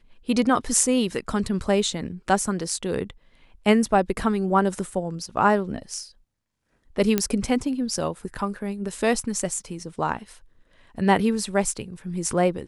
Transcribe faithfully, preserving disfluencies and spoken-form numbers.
He did not perceive that contemplation, thus understood, ends by becoming one of the forms of idleness, that he was contenting himself with conquering the first necessities of life, and that he was resting from his labours.